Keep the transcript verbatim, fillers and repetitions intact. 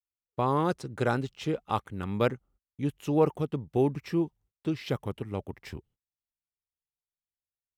پانژھ گرَٛنٛد چھِ اَکھ نَمبر یُس ژور کھۄتہٕ بۆڈ چھُ تہٕ شے کھۄتہٕ لۄکُٹ چھُ۔